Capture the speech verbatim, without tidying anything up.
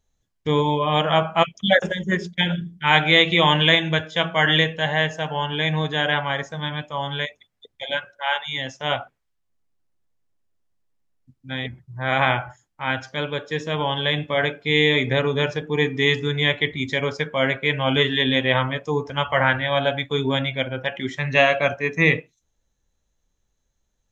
तो और अब अब तो ऐसा सिस्टम आ गया है कि ऑनलाइन बच्चा पढ़ लेता है, सब ऑनलाइन हो जा रहा है। हमारे समय में तो ऑनलाइन गलत था नहीं ऐसा। नहीं। हाँ हाँ। आजकल बच्चे सब ऑनलाइन पढ़ के इधर उधर से पूरे देश दुनिया के टीचरों से पढ़ के नॉलेज ले ले रहे हैं। हमें तो उतना पढ़ाने वाला भी कोई हुआ नहीं करता था, ट्यूशन जाया करते थे।